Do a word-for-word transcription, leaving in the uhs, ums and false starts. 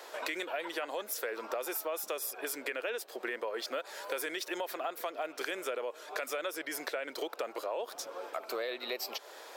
gingen eigentlich an Honsfeld. Und das ist was, das ist ein generelles Problem bei euch, ne? Dass ihr nicht immer von Anfang an drin seid. Aber kann es sein, dass ihr diesen kleinen Druck dann braucht? Aktuell die letzten